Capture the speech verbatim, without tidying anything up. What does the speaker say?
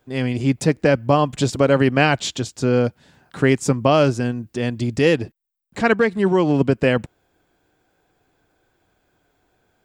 I mean, he took that bump just about every match just to create some buzz, and, and he did. Kind of breaking your rule a little bit there.